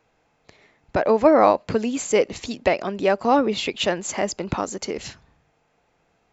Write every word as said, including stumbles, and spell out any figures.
But overall police said feedback on the alcohol restrictions has been positive